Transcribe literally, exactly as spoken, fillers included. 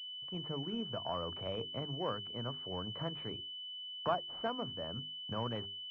looking to leave the R O K and work in a foreign country. But some of them, known as